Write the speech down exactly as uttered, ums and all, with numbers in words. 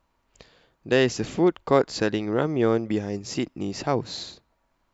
There IS A Food Court Selling Ramyeon behind Sydney's House